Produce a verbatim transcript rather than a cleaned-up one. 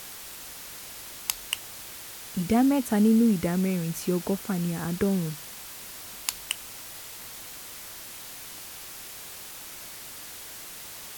Ìdá mẹ́ta nínú ìdá mẹ́rin tí ọgọ́fà ní àádọ́rùn-ún.